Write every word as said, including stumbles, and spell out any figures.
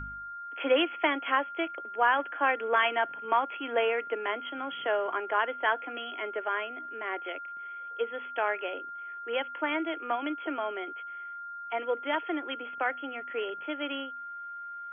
Today's fantastic wildcard lineup, multi-layered dimensional show on goddess alchemy and divine magic is a stargate. We have planned it moment to moment and will definitely be sparking your creativity,